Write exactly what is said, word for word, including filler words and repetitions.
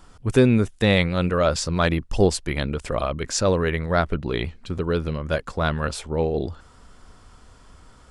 Within the thing under us, a mighty pulse began to throb, accelerating rapidly to the rhythm of that clamorous roll.